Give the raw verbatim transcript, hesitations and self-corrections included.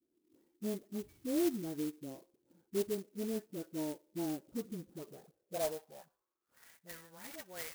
And I shared my results with an inner circle uh, coaching program that I was in. And right away,